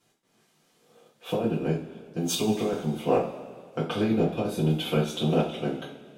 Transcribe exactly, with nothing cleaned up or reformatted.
Finally, install Dragonfly, a cleaner Python interface to NatLink.